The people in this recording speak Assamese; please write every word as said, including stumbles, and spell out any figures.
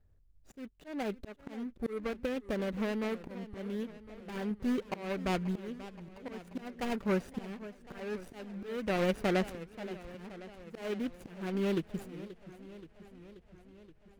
চিত্ৰনাট্যখন পূৰ্বতে তেনেধৰণৰ কোম্পানী বান্টি ঔৰ বাবি, ঘোষণা কা ঘোষণা আৰু চকদেৰ দৰে চলচ্চিত্ৰ জয়দীপ চাহানীয়ে লিখিছিল।